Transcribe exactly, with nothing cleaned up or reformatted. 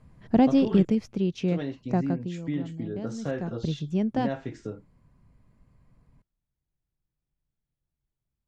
ради этой встречи, так как ее главная обязанность как президента